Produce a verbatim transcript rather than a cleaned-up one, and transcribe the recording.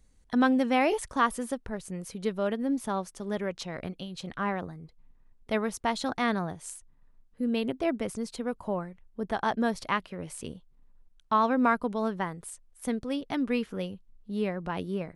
Among the various classes of persons who devoted themselves to literature in ancient Ireland, there were special annalists, who made it their business to record, with the utmost accuracy, all remarkable events, simply and briefly, year by year.